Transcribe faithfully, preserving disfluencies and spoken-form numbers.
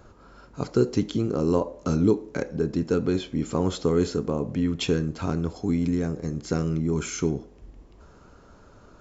after taking A lot A Look At The Database We found stories about Bill Chen Tan Howe Liang and Zhang Youshuo